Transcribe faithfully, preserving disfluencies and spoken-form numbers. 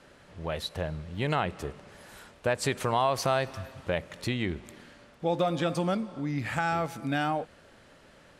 West Ham United. That's it from our side. Back to you. Well done, gentlemen. We have now